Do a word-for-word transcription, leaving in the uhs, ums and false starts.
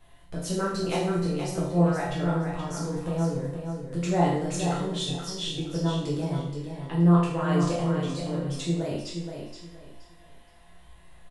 But surmounting everything is the horror at your own possible failure, the dread lest your conscience should be benumbed again, and not rise to energies when it is too late.